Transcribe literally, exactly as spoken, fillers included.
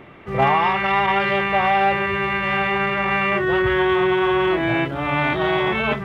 प्राणाय कारुण्याय धनाय